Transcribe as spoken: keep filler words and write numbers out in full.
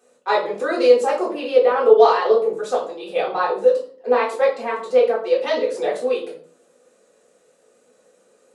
I threw the encyclopedia down the Y looking for something you can't buy with it, and I expect to have to take up the appendix next week.